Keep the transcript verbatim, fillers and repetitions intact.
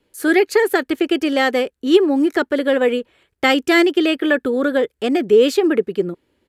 സുരക്ഷാ സർട്ടിഫിക്കറ്റ് ഇല്ലാതെ ഈ മുങ്ങിക്കപ്പലുകൾ വഴി ടൈറ്റാനിക്കിലേക്കുള്ള ടൂറുകൾ എന്നെ ദേഷ്യം പിടിപ്പിക്കുന്നു.